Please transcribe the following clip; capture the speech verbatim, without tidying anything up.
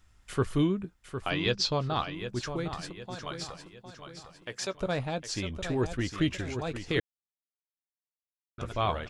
For food, for I yet saw not which way to supply myself, except that I had seen two or three creatures like hares devouring.